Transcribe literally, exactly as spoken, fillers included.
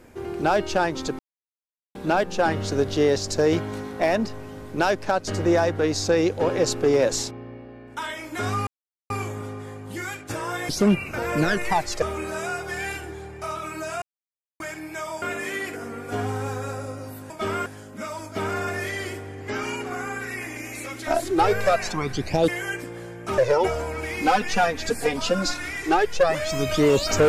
No change to no change to the G S T, and no cuts to the A B C or S B S. I know you're Listen, no cuts to uh, no cuts to education, to health, no change to pensions, no change to the G S T.